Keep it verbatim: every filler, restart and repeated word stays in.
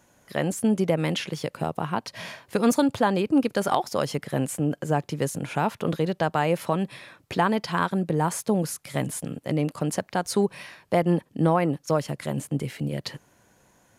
Grenzen, die der menschliche Körper hat. Für unseren Planeten gibt es auch solche Grenzen, sagt die Wissenschaft und redet dabei von planetaren Belastungsgrenzen. In dem Konzept dazu werden neun solcher Grenzen definiert.